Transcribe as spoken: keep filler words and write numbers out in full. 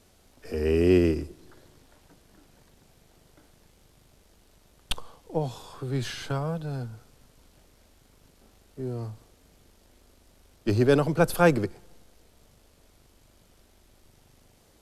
Hey. Och, wie schade. Ja. Ja, hier wäre noch ein Platz frei gewesen.